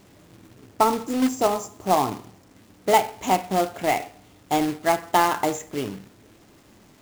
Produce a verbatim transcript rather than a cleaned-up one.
Pumpkin Sauce Prawns Black Pepper Crab and Prata Ice Cream